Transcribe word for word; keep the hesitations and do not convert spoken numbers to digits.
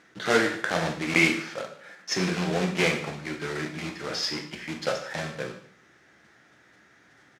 It's very common belief uh, children won't gain computer literacy if you just hand them